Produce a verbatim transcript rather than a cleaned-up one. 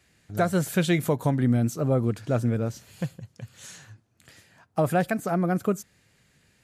Das ist Fishing for Compliments, aber gut, lassen wir das. Aber vielleicht kannst du einmal ganz kurz